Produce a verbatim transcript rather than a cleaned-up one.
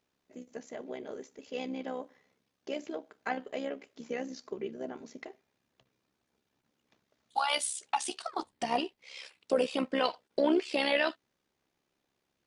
artista sea bueno de este género. ¿Qué es lo, algo, hay algo que quisieras descubrir de la música? Pues así como tal, por ejemplo, un género